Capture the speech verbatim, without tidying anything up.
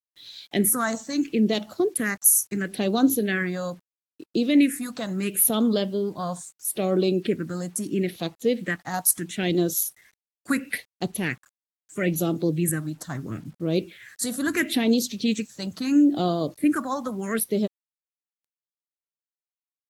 And so I think in that context, in a Taiwan scenario, even if you can make some level of Starlink capability ineffective, that adds to China's quick attack, for example, vis-a-vis Taiwan, right? So if you look at Chinese strategic thinking, uh, think of all the wars they have